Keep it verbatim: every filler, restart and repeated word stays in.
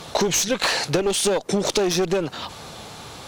Көпшілік дәл осы қуықтай жерден